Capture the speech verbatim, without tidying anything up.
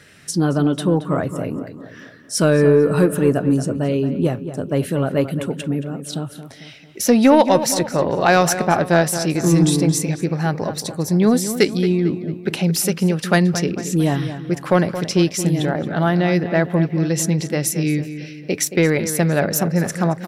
than a talker, I think. So hopefully that means that they, yeah, that they feel like they can talk to me about stuff. So your obstacle, I ask about adversity because it's interesting to see how people handle obstacles, and yours is that you became sick in your twenties yeah. with chronic fatigue syndrome. And I know that there are probably people listening to this who've experienced similar. It's something that's come up